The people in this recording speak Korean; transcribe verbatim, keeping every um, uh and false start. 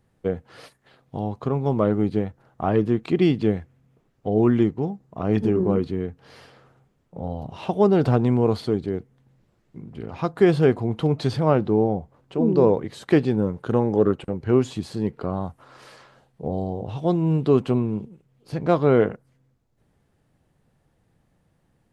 네. 어, 그런 것 말고 이제 아이들끼리 이제 어울리고 아이들과 음, 이제 어, 학원을 다님으로써 이제 이제 학교에서의 공동체 생활도 조금 음, 더 익숙해지는 그런 거를 좀 배울 수 있으니까 어, 학원도 좀 생각을